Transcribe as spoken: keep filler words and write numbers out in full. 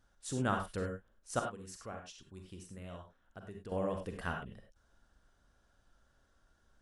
Soon after, somebody scratched with his nail at the door of the cabinet.